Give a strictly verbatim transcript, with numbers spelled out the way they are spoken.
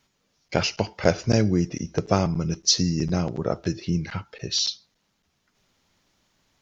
Gall bopeth newid i dy fam yn y tŷ nawr a bydd hi'n hapus.